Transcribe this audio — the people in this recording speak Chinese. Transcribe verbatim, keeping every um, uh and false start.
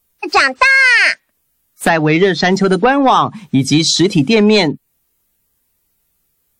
长大。在微热山丘的官网以及实体店面